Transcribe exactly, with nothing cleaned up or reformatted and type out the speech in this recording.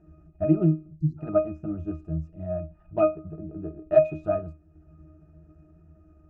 And he was thinking about insulin resistance and about the, the, the exercises